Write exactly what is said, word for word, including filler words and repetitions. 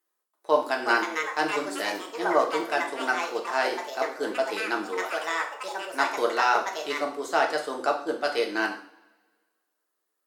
พร้อมกันนั้นท่านขุนแสนยังรอถึงการส่งนักตรวจไทยกับคืนประเทศนำด้วยนักตรวจลาวที่กัมพูชาจะส่งกับคืนประเทศนั้น